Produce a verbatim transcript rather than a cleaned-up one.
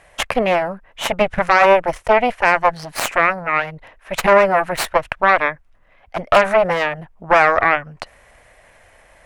Each canoe should be provided with thirty fathoms of strong line for towing over swift water, and every man well armed.